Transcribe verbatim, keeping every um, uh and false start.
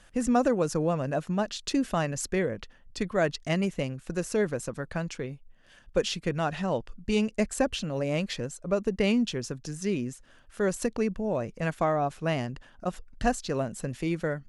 His mother was a woman of much too fine a spirit to grudge anything for the service of her country, but she could not help being exceptionally anxious about the dangers of disease for a sickly boy in a far-off land of pestilence and fever.